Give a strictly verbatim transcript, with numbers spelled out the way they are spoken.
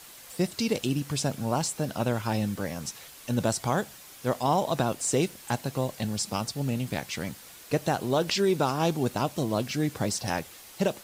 fifty to eighty percent less than other high-end brands. And the best part? They're all about safe, ethical, and responsible manufacturing. Get that luxury vibe without the luxury price tag. Hit up